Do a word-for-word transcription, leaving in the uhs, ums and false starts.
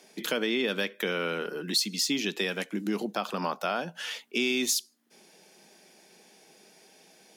J'ai travaillé avec euh, le C B C, j'étais avec le bureau parlementaire et